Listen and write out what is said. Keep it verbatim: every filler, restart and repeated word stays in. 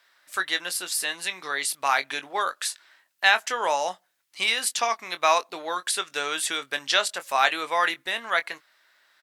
forgiveness of sins and grace by good works. After all, he is talking about the works of those who have been justified, who have already been reconciled.